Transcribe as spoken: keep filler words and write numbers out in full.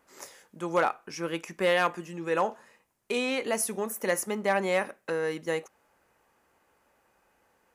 Donc voilà, je récupérais un peu du nouvel an. Et la seconde, c'était la semaine dernière. Euh, et bien écoute,